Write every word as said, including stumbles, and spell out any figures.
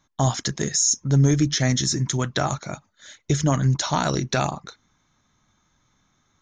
After this, the movie changes into a darker, if not entirely dark.